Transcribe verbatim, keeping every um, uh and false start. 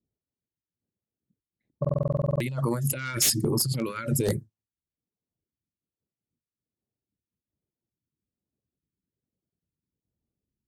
Lina, ¿cómo estás? Qué gusto saludarte.